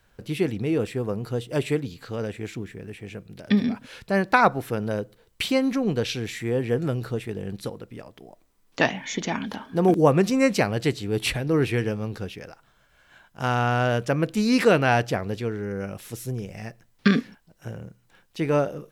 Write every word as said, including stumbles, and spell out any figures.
的确里面有学文科呃学理科的，学数学的，学什么的，对吧？嗯、但是大部分呢偏重的是学人文科学的人走的比较多。对，是这样的。那么我们今天讲的这几位全都是学人文科学的。呃咱们第一个呢讲的就是傅斯年。嗯嗯、呃、这个